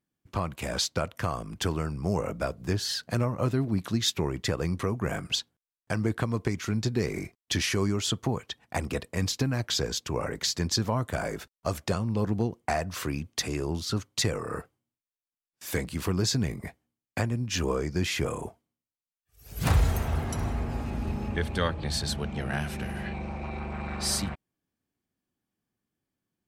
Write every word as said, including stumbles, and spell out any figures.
podcast dot com to learn more about this and our other weekly storytelling programs. And become a patron today to show your support and get instant access to our extensive archive of downloadable ad-free tales of terror. Thank you for listening and enjoy the show. If darkness is what you're after, seek